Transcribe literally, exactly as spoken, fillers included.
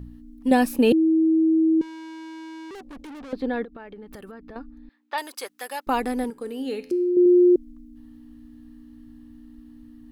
నా స్నేహితుడు పుట్టినరోజు నాడు పాడిన తర్వాత తాను చెత్తగా పాడాననుకుని ఏడ్చి